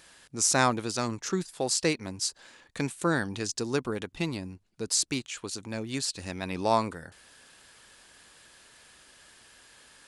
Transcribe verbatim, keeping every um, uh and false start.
The sound of his own truthful statements confirmed his deliberate opinion that speech was of no use to him any longer.